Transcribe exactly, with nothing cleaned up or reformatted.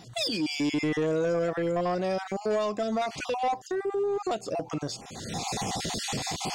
Hello everyone and welcome back to the walkthrough. Let's open this.